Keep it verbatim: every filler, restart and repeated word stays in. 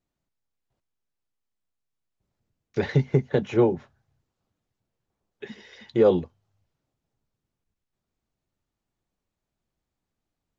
هتشوف. يلا.